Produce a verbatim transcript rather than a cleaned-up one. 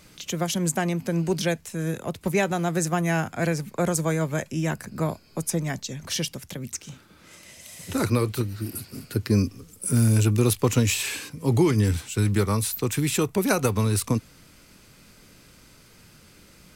Czy waszym zdaniem ten budżet odpowiada na wyzwania rozwojowe i jak go oceniacie? Krzysztof Trawicki. Tak, no to, takie, żeby rozpocząć ogólnie rzecz biorąc, to oczywiście odpowiada, bo on jest